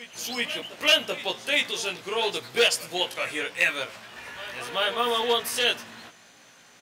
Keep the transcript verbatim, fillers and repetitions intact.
Sweet, you plant the potatoes and grow the best vodka here ever. As my mama once said,